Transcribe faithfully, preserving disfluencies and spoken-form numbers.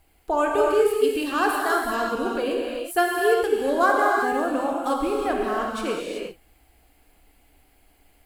Portuguese ઇતિહાસના ભાગરૂપે સંગીત ગોવાના ઘરોનો અભિન્ન ભાગ છે.